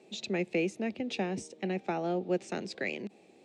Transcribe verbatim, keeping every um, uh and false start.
to my face, neck, and chest, and I follow with sunscreen.